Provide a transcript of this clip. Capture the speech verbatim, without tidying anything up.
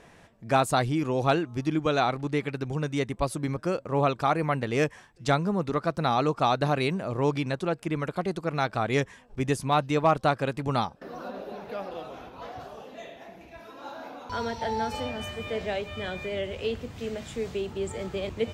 ගාසාහි රෝහල් විදුලිබල අර්බුදයකටද මුහුණ දී ඇති පසුබිමක රෝහල් කාර්ය මණ්ඩලය ජංගම දුරකථන ආලෝක ආධාරයෙන් රෝගීන් ඇතුළත් කිරීමට කටයුතු කරන ආකාරය විදේශ මාධ්‍ය වාර්තා කර තිබුණා. I'm at Al Nasser Hospital right now. There are eighty premature babies in the